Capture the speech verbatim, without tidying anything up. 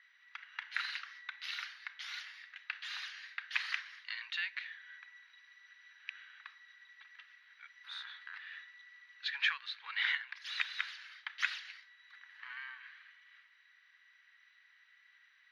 Intake. Oops. Let's control this with one hand.